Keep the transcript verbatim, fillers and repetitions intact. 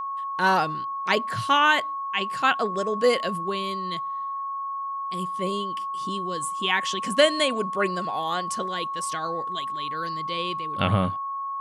Um, I caught I caught a little bit of when I think he was he actually because then they would bring them on to like the Star Wars like later in the day they would. Uh huh.